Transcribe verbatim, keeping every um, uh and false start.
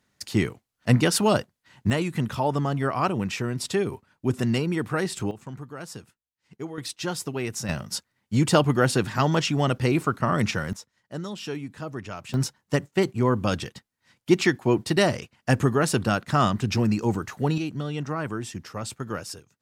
Q. And guess what? Now you can call them on your auto insurance too with the Name Your Price tool from Progressive. It works just the way it sounds. You tell Progressive how much you want to pay for car insurance, and they'll show you coverage options that fit your budget. Get your quote today at Progressive dot com to join the over twenty-eight million drivers who trust Progressive.